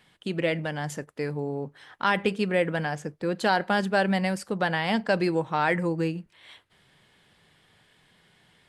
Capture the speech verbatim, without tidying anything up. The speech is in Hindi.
की ब्रेड बना सकते हो, आटे की ब्रेड बना सकते हो। चार पांच बार मैंने उसको बनाया, कभी वो हार्ड हो गई।